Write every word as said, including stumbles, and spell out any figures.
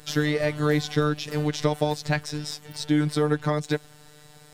Shri Grace Church in Wichita Falls, Texas. Students are under constant